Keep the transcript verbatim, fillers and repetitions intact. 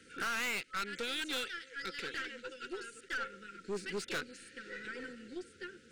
Ah, è Antonio. Ok. Gustavo. Gustavo.